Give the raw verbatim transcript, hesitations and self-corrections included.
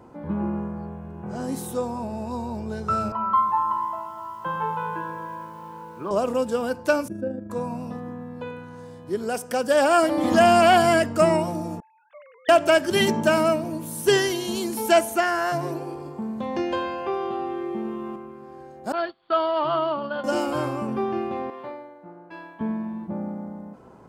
Ay, soledad, los arroyos están secos y en las calles hay eco que te gritan sin cesar. Ay, soledad,